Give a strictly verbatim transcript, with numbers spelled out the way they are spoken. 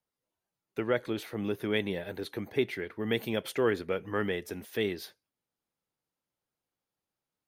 The recluse from Lithuania and his compatriot were making up stories about mermaids and fays.